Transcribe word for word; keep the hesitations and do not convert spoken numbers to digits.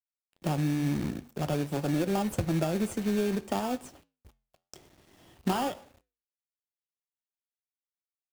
dan wat je voor een Nederlandse of een Belgische dieet betaalt. Maar